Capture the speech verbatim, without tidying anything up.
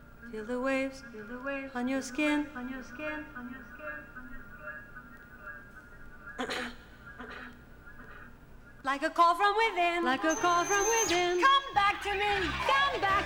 Feel the waves, feel the waves on your skin, on your skin, on your skin, on your skin. Like a call from within, like a call from within. Come back to me, come back.